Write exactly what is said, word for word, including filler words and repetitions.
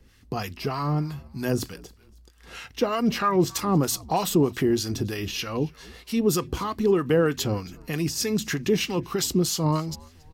by John Nesbitt. John Charles Thomas also appears in today's show. He was a popular baritone, and he sings traditional Christmas songs